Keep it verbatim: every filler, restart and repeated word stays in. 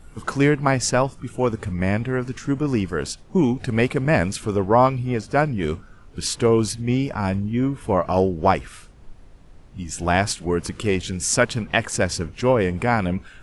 have cleared myself before the commander of the true believers, who, to make amends for the wrong he has done you, bestows me on you for a wife." These last words occasioned such an excess of joy in Ganem